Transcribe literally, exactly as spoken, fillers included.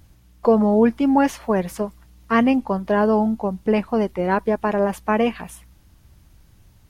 Como último esfuerzo, han encontrado un complejo de terapia para las parejas.